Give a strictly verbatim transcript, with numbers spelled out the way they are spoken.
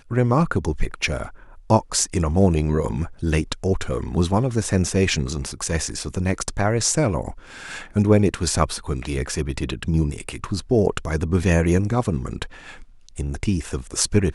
remarkable picture, Ox in a Morning Room, Late Autumn, was one of the sensations and successes of the next Paris Salon, and when it was subsequently exhibited at Munich, it was bought by the Bavarian government. In the teeth of the spirit